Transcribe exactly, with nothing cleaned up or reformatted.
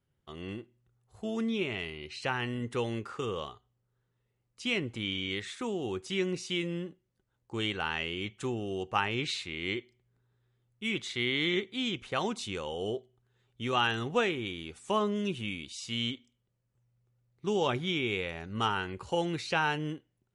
忽念山中客，见底数惊心，归来煮白石。欲持一瓢酒，远慰风雨息。落叶满空山，